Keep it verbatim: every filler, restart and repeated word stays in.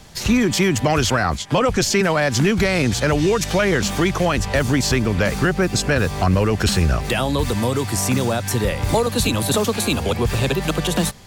Huge, huge bonus rounds. Moto Casino adds new games and awards players free coins every single day. Grip it and spin it on Moto Casino. Download the Moto Casino app today. Moto Casino is a social casino. Void where prohibited. No purchase necessary.